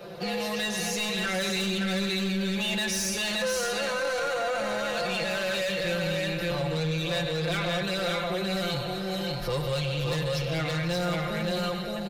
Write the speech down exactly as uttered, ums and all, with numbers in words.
ننزل عليهم من السماء آية فظلت أعناقنا فظلت أعناقنا